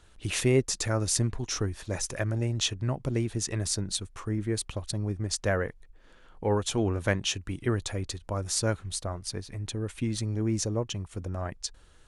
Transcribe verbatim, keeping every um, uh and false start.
He feared to tell the simple truth lest Emmeline should not believe his innocence of previous plotting with Miss Derrick, or at all events should be irritated by the circumstances into refusing Louisa lodging for the night.